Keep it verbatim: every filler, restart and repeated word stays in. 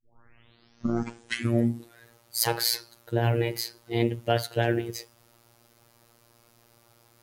sax, clarinet, and bass clarinet.